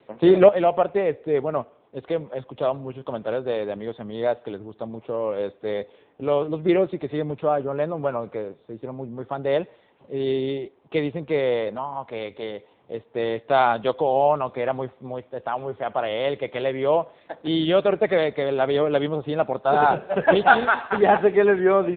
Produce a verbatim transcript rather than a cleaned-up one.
Sí, lo, y luego aparte, este, bueno, es que he escuchado muchos comentarios de, de amigos y amigas que les gusta mucho este los, los Beatles y que siguen mucho a John Lennon, bueno, que se hicieron muy muy fan de él, y que dicen que no, que que este esta Yoko Ono, que era muy muy estaba muy fea para él, que que le vio, y yo ahorita que, que la vio la vimos así en la portada. Sí, sí, ya sé que le vio.